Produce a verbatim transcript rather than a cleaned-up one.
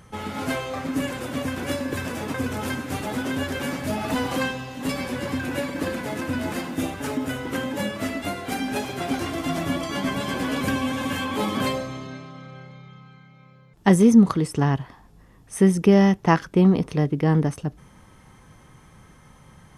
Aziz muxlislar, sizga taqdim etiladigan dastlab